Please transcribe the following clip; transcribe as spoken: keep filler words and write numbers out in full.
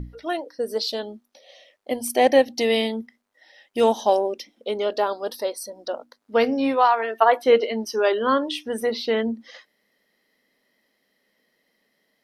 plank position instead of doing your hold in your downward facing dog. When you are invited into a lunge position,